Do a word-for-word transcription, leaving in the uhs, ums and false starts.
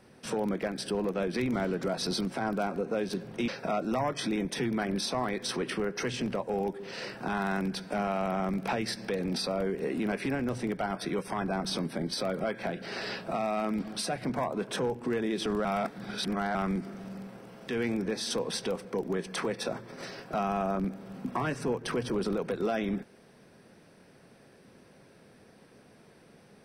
form against all of those email addresses and found out that those are uh, largely in two main sites, which were attrition dot org and um, Pastebin. So, you know, if you know nothing about it, you'll find out something. So, okay. Um, second part of the talk really is around um, doing this sort of stuff, but with Twitter. Um, I thought Twitter was a little bit lame.